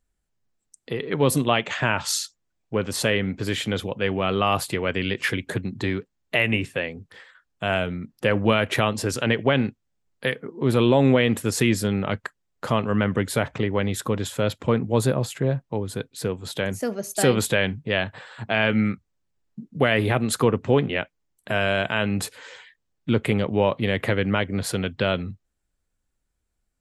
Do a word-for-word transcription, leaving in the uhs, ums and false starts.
it, it wasn't like Haas were the same position as what they were last year, where they literally couldn't do anything. Um, there were chances, and it went, it was a long way into the season. I can't remember exactly when he scored his first point. Was it Austria or was it Silverstone? Silverstone. Silverstone, yeah. Um, where he hadn't scored a point yet. Uh, and looking at what, you know, Kevin Magnussen had done,